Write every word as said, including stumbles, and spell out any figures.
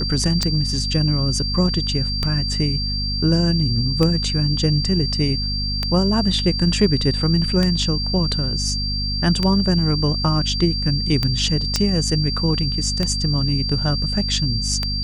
representing Missus General as a prodigy of piety, learning, virtue and gentility, were lavishly contributed from influential quarters, and one venerable archdeacon even shed tears in recording his testimony to her perfections